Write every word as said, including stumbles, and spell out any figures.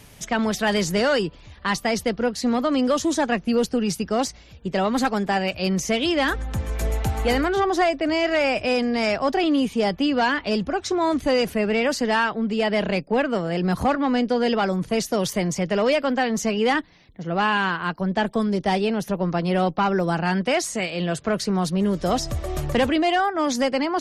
Muestra desde hoy hasta este próximo domingo sus atractivos turísticos y te lo vamos a contar enseguida. Y además nos vamos a detener en otra iniciativa. El próximo once de febrero será un día de recuerdo del mejor momento del baloncesto ostense. Te lo voy a contar enseguida. Nos lo va a contar con detalle nuestro compañero Pablo Barrantes en los próximos minutos. Pero primero nos detenemos